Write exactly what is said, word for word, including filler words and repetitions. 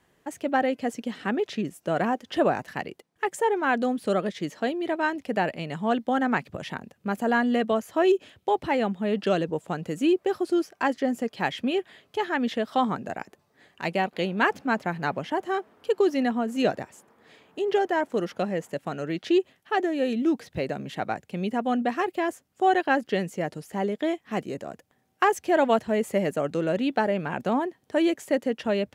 است که برای کسی که همه چیز دارد چه باید خرید؟ اکثر مردم سراغ چیزهایی می‌روند که در عین حال با نمک باشند. مثلا لباس‌هایی با پیام‌های جالب و فانتزی، به خصوص از جنس کشمیر که همیشه خواهان دارد. اگر قیمت مطرح نباشد هم که گزینه‌ها زیاد است. اینجا در فروشگاه استفانو ریچی هدایای لوکس پیدا می‌شود که می‌توان به هر کس فارغ از جنسیت و سلیقه هدیه داد. از کراوات‌های سه هزار دلاری برای مردان تا یک ست چای